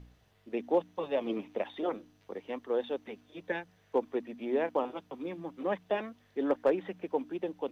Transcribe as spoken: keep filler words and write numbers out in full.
de costos de administración. Por ejemplo, eso te quita competitividad cuando estos mismos no están en los países que compiten con,